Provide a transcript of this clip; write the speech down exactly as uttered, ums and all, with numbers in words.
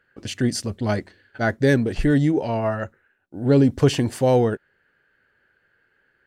what the streets looked like back then. But here you are really pushing forward.